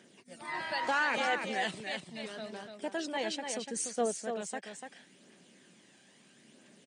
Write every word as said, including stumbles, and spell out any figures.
Tak, świetnie. Katarzyna Jasiak, sołtys Sołectwa Klasak.